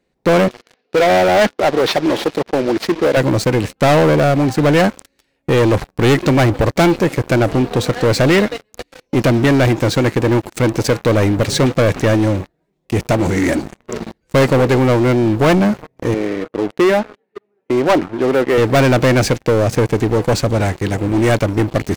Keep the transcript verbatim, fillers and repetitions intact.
pero a la vez aprovechamos nosotros como municipio para conocer el estado de la municipalidad, eh, los proyectos más importantes que están a punto, ¿cierto?, de salir, y también las intenciones que tenemos frente, ¿cierto?, a la inversión para este año que estamos viviendo. Fue, como tengo, una reunión buena, eh, productiva, y bueno, yo creo que vale la pena, ¿cierto?, hacer este tipo de cosas para que la comunidad también participe.